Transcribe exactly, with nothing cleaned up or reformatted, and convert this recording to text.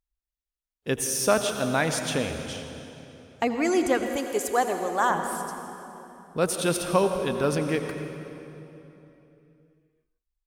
It's such a nice change. I really don't think this weather will last. Let's just hope it doesn't get...